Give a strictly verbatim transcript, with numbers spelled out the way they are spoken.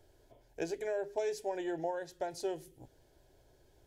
Is it going to replace one of your more expensive